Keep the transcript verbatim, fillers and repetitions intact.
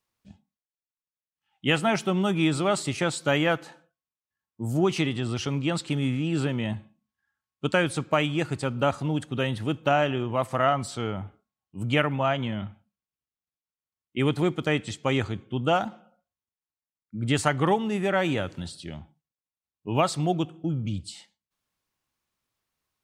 Я знаю, что многие из вас сейчас стоят в очереди за шенгенскими визами, пытаются поехать отдохнуть куда-нибудь в Италию, во Францию, в Германию. И вот вы пытаетесь поехать туда, где с огромной вероятностью вас могут убить.